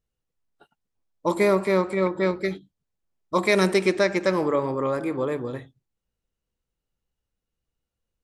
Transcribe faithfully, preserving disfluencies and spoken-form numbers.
Oke, oke, oke, oke, oke. Oke, nanti kita kita ngobrol-ngobrol lagi, boleh, boleh.